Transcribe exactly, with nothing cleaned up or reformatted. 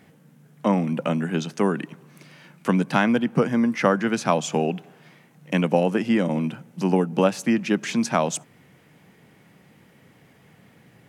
owned under his authority. From the time that he put him in charge of his household and of all that he owned, the Lord blessed the Egyptian's house